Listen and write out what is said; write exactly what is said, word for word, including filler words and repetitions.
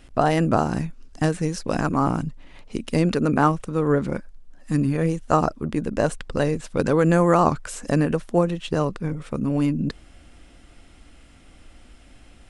By and by, as he swam on, he came to the mouth of a river, and here he thought would be the best place, for there were no rocks, and it afforded shelter from the wind.